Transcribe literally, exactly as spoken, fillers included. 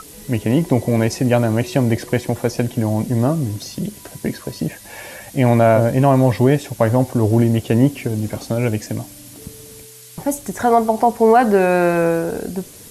mécanique. Donc on a essayé de garder un maximum d'expressions faciales qui le rendent humain, même s'il est très peu expressif. Et on a énormément joué sur, par exemple, le roulé mécanique du personnage avec ses mains. En fait, c'était très important pour moi de, de